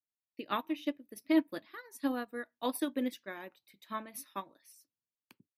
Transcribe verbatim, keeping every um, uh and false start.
The authorship of this pamphlet has, however, also been ascribed to Thomas Hollis.